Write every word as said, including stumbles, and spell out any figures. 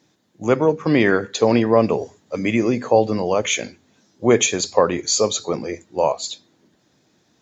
Liberal Premier Tony Rundle immediately called an election, which his party subsequently lost.